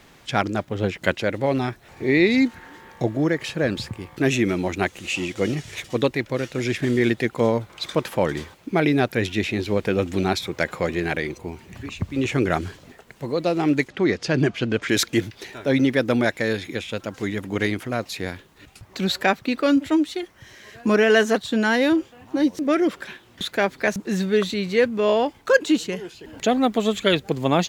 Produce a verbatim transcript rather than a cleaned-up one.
czarna porzeczka czerwona i ogórek śremski. Na zimę można kisić go, nie? Bo do tej pory to żeśmy mieli tylko spod folii. Malina też dziesięć złotych do dwunastu tak chodzi na rynku. dwieście pięćdziesiąt gram. Pogoda nam dyktuje ceny przede wszystkim. No i nie wiadomo jaka jeszcze ta pójdzie w górę inflacja. Truskawki kończą się, morele zaczynają, no i borówka. Truskawka zwyż idzie, bo kończy się. Czarna porzeczka jest po dwanaście.